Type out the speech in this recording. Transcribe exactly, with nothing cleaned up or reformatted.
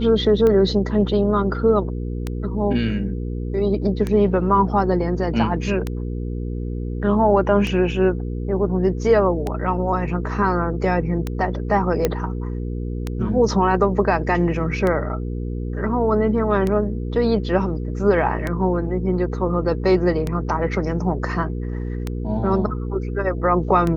就是学校流行看知音漫客嘛，然后嗯，一就是一本漫画的连载杂志，嗯、然后我当时是有个同学借了我，然后我晚上看了，第二天带带回给他，然后我从来都不敢干这种事儿，然后我那天晚上就一直很不自然，然后我那天就偷偷在被子里然后打着手电筒看，哦、然后当时我实在也不知道关